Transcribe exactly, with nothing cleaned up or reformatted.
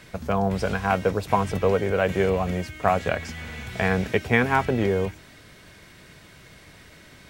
films and have the responsibility that I do on these projects. And it can happen to you.